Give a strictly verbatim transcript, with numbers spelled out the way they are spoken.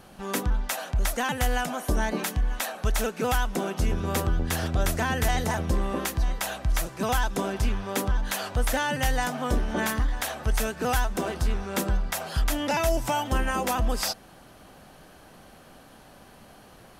Oscar la mosari, botoge wa mojimo. Oscar la moji, botoge wa mojimo. Oscar la mona, botoge wa mojimo. Nga ufa mwana wa moshi.